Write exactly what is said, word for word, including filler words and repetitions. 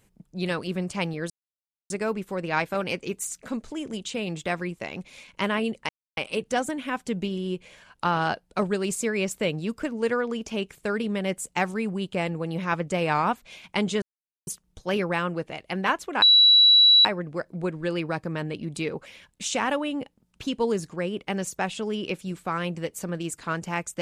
you know, even ten years ago before the iPhone. It, it's completely changed everything. And I, it doesn't have to be uh, a really serious thing. You could literally take thirty minutes every weekend when you have a day off and just play around with it. And that's what I, I would, would really recommend that you do. Shadowing people is great. And especially if you find that some of these contacts that